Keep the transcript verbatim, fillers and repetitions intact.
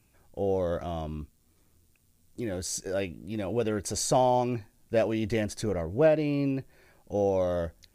or, um, you know, like, you know, whether it's a song that we dance to at our wedding, or